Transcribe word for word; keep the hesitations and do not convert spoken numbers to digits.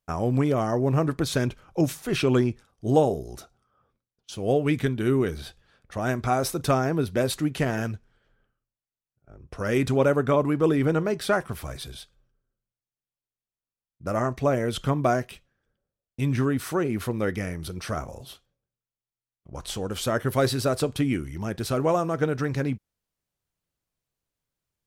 Now, and we are one hundred percent officially lulled. So all we can do is try and pass the time as best we can, and pray to whatever God we believe in and make sacrifices that our players come back injury-free from their games and travels. What sort of sacrifices, that's up to you. You might decide, well, I'm not going to drink any